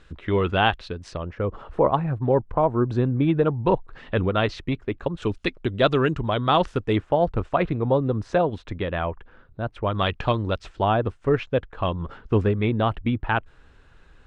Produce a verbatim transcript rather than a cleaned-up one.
"Cure that," said Sancho, "for I have more proverbs in me than a book, and when I speak they come so thick together into my mouth that they fall to fighting among themselves to get out. That's why my tongue lets fly the first that come, though they may not be pat